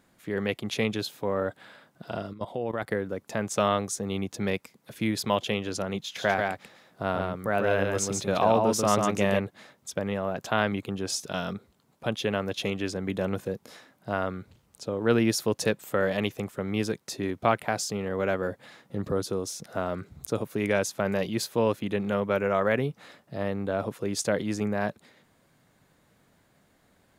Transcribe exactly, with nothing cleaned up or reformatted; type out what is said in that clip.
if you're making changes for um, a whole record, like ten songs, and you need to make a few small changes on each track, um, um, rather, rather than listening, listening to, to all, all the songs, songs again, again, spending all that time, you can just um, punch in on the changes and be done with it. Um, so a really useful tip for anything from music to podcasting or whatever in Pro Tools. Um, so hopefully you guys find that useful if you didn't know about it already, and uh, hopefully you start using that